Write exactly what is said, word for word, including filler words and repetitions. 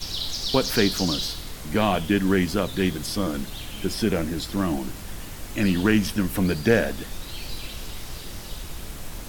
What faithfulness? God did raise up David's son to sit on his throne, and he raised him from the dead.